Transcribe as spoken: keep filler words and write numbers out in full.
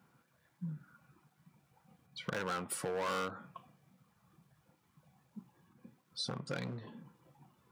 It's right around four something.